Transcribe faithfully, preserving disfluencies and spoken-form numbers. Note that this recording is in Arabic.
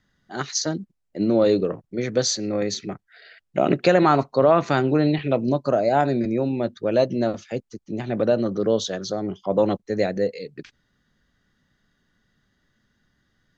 احسن ان هو يقرا مش بس ان هو يسمع. لو هنتكلم عن القراءة فهنقول إن إحنا بنقرأ يعني من يوم ما اتولدنا، في حتة إن إحنا بدأنا دراسة يعني، سواء من حضانة ابتدائي إعدادي